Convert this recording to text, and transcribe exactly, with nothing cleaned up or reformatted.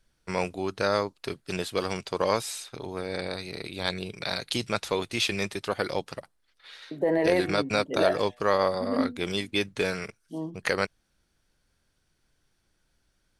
موجودة وبالنسبة لهم تراث، ويعني أكيد ما تفوتيش إن أنت تروح الأوبرا. ده انا لازم، ما المبنى بتاع تقلقش. الأوبرا جميل جدا. مم. كمان